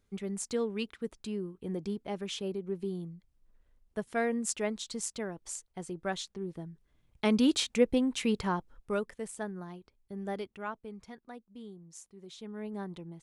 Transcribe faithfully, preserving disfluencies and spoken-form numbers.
Rhododendron still reeked with dew in the deep ever-shaded ravine. The ferns drenched his stirrups as he brushed through them, and each dripping treetop broke the sunlight and let it drop in tent-like beams through the shimmering undermist.